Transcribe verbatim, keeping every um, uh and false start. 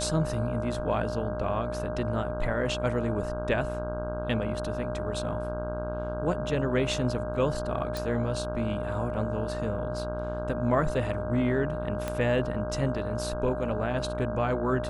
something in these wise old dogs that did not perish utterly with death, Emma used to think to herself. What generations of ghost dogs there must be out on those hills that Martha had reared and fed and tended and spoken a last goodbye word